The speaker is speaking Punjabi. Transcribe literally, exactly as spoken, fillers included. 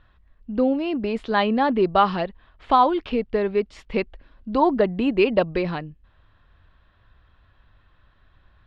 ਦੋਵੇਂ ਬੇਸਲਾਈਨਾਂ ਦੇ ਬਾਹਰ ਫਾਉਲ ਖੇਤਰ ਵਿੱਚ ਸਥਿਤ ਦੋ ਗੱਡੀ ਦੇ ਡੱਬੇ ਹਨ।